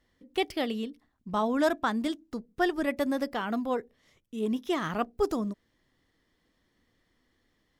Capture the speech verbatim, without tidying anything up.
Cricket കളിയിൽ bowler പന്തിൽ തുപ്പൽ പുരട്ടുന്നത് കാണുമ്പോൾ എനിക്ക് അറപ്പ് തോന്നും.